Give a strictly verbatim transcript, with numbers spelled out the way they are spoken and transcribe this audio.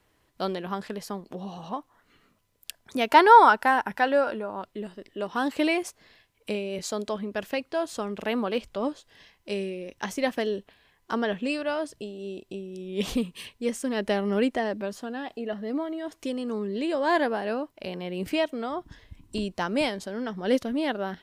donde los ángeles son... Oh. Y acá no, acá, acá lo, lo, los, los ángeles eh, son todos imperfectos, son re molestos. Eh, Aziraphale ama los libros y, y, y es una ternurita de persona. Y los demonios tienen un lío bárbaro en el infierno y también son unos molestos mierda.